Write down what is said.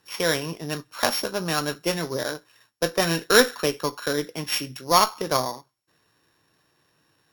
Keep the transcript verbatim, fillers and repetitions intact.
carrying an impressive amount of dinnerware, but then an earthquake occurred and she dropped it all.